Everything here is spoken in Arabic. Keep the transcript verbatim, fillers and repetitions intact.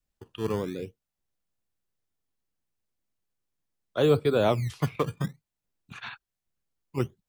دكتورة ولا ايه؟ ايوه كده يا عم.